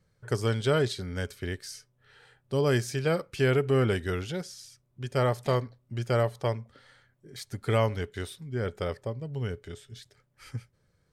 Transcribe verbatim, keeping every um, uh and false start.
kazanacağı için Netflix. Dolayısıyla P R'ı böyle göreceğiz. Bir taraftan bir taraftan işte Crown yapıyorsun, diğer taraftan da bunu yapıyorsun işte.